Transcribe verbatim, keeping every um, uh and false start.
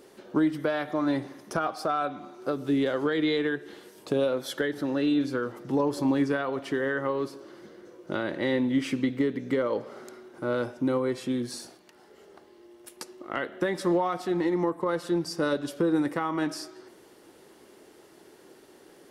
reach back on the top side of the uh, radiator to scrape some leaves or blow some leaves out with your air hose, uh, and you should be good to go. Uh, no issues. Alright, thanks for watching. Any more questions, uh, just put it in the comments.